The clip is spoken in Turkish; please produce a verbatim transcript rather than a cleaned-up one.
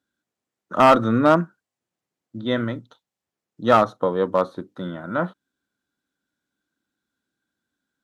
Ardından yemek, yağ, Aspava'ya bahsettiğin yerler.